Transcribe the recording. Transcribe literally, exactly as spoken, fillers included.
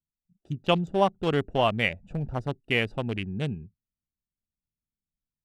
기점 소확도를 포함해 총 다섯 개의 섬을 잇는